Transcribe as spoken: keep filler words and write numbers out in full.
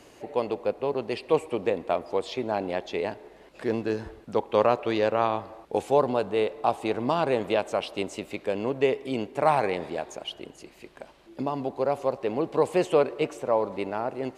Cu conducătorul, deci tot student am fost și în anii aceia, când doctoratul era o formă de afirmare în viața științifică, nu de intrare în viața științifică. M-am bucurat foarte mult, profesori extraordinari,